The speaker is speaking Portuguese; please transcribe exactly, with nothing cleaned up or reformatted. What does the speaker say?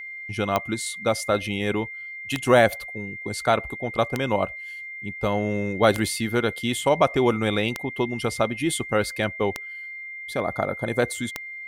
Indianapolis gastar dinheiro de draft com, com esse cara, porque o contrato é menor. Então, wide receiver aqui, só bater o olho no elenco, todo mundo já sabe disso. Paris Campbell, sei lá, cara, canivete suíço